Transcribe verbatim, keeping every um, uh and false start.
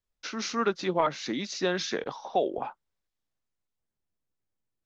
诗诗的计划谁先谁后啊？